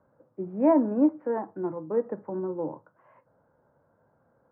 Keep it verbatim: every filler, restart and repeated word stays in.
є місце наробити помилок.